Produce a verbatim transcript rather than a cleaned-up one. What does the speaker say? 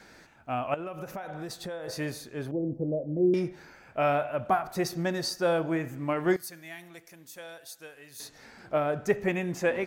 Uh, I love the fact that this church is, is willing to let me, uh, a Baptist minister with my roots in the Anglican church that is uh, dipping into